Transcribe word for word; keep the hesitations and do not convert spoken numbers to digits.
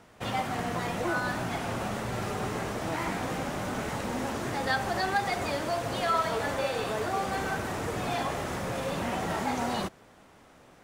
子供たち動き多いので動画の撮影をさせていただき